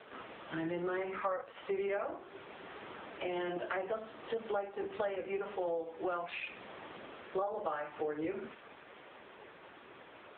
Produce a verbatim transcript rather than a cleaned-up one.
I'm in my harp studio, and I'd just, just like to play a beautiful Welsh lullaby for you.